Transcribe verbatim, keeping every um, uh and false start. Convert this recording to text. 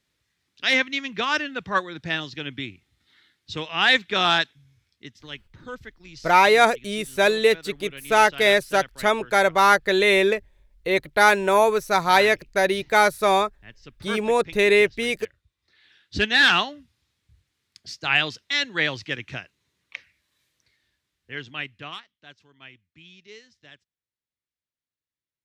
I haven't even got in the part where the panel is going to be. So I've got it's like perfectly प्रायः ई शल्य चिकित्सा केँ सक्षम करबाक लेल एकटा नव सहायक तरीका सँ कीमोथेरेपीक So now Stiles and Rails get a cut. There's my dot. That's where my bead is. That's